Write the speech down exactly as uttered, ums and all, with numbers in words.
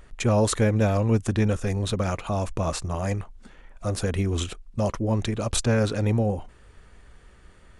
Charles came down with the dinner things about half past nine, and said he was not wanted upstairs any more.